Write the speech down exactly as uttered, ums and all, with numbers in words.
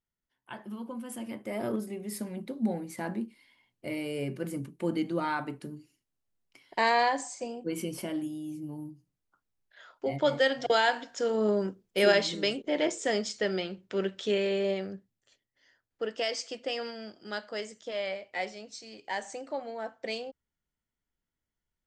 Ah, vou confessar que até os livros são muito bons, sabe? É, por exemplo, O Poder do Hábito, Ah, O sim. Essencialismo. O É, poder do hábito eu você acho bem viu? interessante também, porque porque acho que tem um- uma coisa que é a gente, assim como aprende